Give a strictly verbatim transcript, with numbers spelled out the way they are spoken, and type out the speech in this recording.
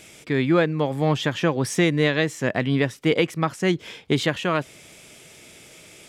Johan Morvan, chercheur au C N R S à l'université Aix-Marseille et chercheur à